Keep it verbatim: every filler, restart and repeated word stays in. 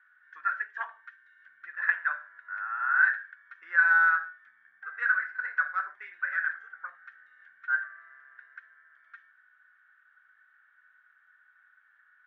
chúng ta sẽ chọn những cái hành động. Đấy. Thì uh, đầu tiên là mình sẽ có thể đọc qua thông tin về em này một chút được không? Đây.